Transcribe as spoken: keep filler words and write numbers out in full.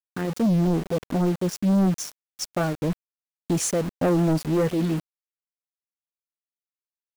I don't know what all this means, Spargo, he said almost wearily.